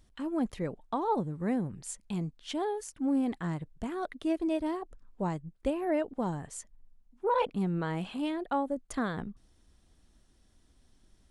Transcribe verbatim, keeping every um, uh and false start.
I went through all the rooms, and just when I'd about given it up, why, there it was, right in my hand all the time.